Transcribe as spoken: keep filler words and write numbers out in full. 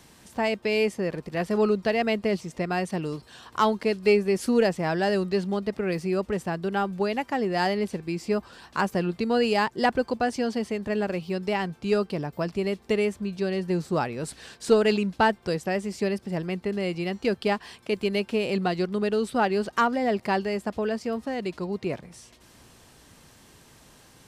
esta E P S de retirarse voluntariamente del sistema de salud. Aunque desde Sura se habla de un desmonte progresivo prestando una buena calidad en el servicio hasta el último día, la preocupación se centra en la región de Antioquia, la cual tiene tres millones de usuarios. Sobre el impacto de esta decisión, especialmente en Medellín, Antioquia, que tiene que el mayor número de usuarios, habla el alcalde de esta población, Federico Gutiérrez.